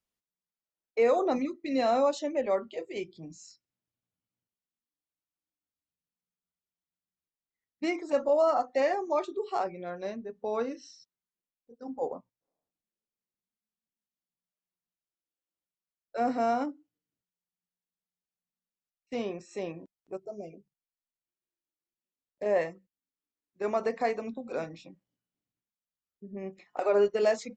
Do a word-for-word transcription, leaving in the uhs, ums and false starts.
Eu, na minha opinião, eu achei melhor do que Vikings. Vikings é boa até a morte do Ragnar, né? Depois, não é tão boa. Aham, sim, sim, eu também. É, deu uma decaída muito grande. Uhum. Agora, The Last